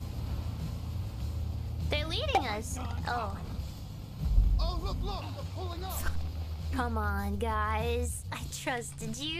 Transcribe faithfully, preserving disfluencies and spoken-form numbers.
They're leading us. Oh. Oh, look, look, they're pulling up. Come on, guys. I trusted you.